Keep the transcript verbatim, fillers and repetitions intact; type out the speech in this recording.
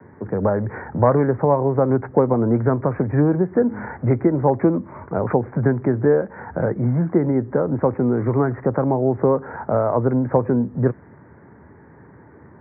Барып эле сабагыбыздан өтүп коюп анан экзамен тапшырып жүрө бербестен, жеке мисалы үчүн ошол студент кезде изилденип да, мисалы үчүн журналистика тармагы болсо, азыр мисалы үчүн бир